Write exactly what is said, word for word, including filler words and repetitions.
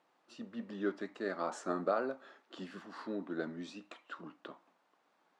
Petits bibliothécaires à cymbales qui vous font de la musique tout le temps.